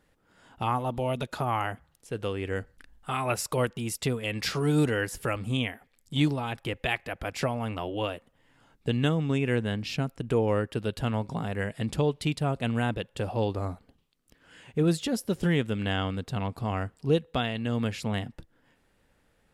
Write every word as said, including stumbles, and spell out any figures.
"All aboard the car," said the leader. "I'll escort these two intruders from here. You lot get back to patrolling the wood." The gnome leader then shut the door to the tunnel glider and told T-Talk and Rabbit to hold on. It was just the three of them now in the tunnel car, lit by a gnomish lamp.